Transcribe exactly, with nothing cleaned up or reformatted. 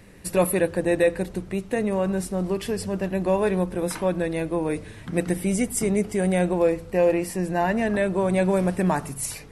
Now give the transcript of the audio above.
Apostrofira kada je Dekart u pitanju, odnosno odlučili smo da ne govorimo prevashodno o njegovoj metafizici, niti o njegovoj teoriji saznanja, nego o njegovoj matematici.